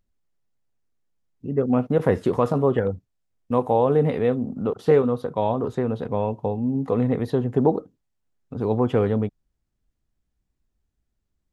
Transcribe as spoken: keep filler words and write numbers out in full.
Đi được mà nhưng phải chịu khó săn voucher. Nó có liên hệ với em, đội sale nó sẽ có đội sale nó sẽ có có có liên hệ với sale trên Facebook ấy. Nó sẽ có voucher cho mình.